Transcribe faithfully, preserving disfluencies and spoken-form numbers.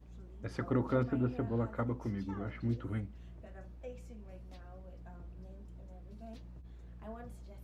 Essa crocância da cebola acaba comigo, eu acho muito ruim.